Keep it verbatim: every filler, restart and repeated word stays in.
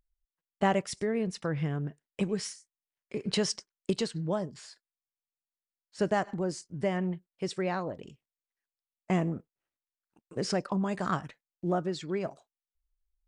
that experience for him, it was it just, it just was. So that was then his reality. And it's like, oh my God, love is real.